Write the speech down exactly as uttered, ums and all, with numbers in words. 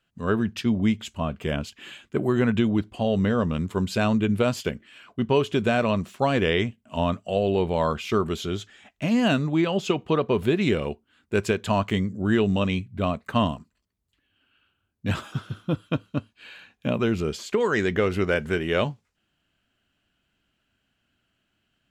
or every two weeks podcast that we're going to do with Paul Merriman from Sound Investing. We posted that on Friday on all of our services, and we also put up a video that's at talking real money dot com. Now, now, there's a story that goes with that video.